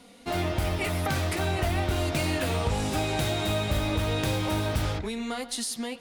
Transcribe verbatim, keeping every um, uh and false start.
If I could ever get over, we might just make